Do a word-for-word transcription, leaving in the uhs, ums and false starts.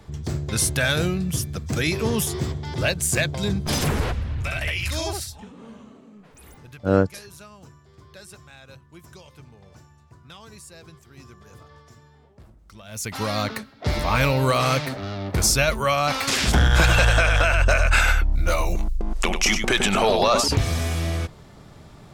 The Stones, the Beatles, Led Zeppelin, the Eagles. The debate evet. goes on. Doesn't matter. We've got them all. ninety-seven point three The River. Classic rock, vinyl rock, cassette rock. No, don't you pigeonhole us.